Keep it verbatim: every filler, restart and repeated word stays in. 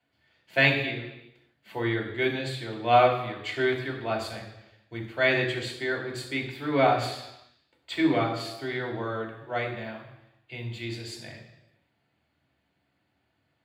Thank you for your goodness, your love, your truth, your blessing. We pray that your Spirit would speak through us, to us, through your word right now, in Jesus' name.